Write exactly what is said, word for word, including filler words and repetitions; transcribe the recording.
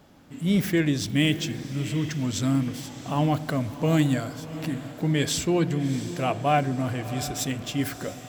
Infelizmente, nos últimos anos, há uma campanha que começou de um trabalho na revista científica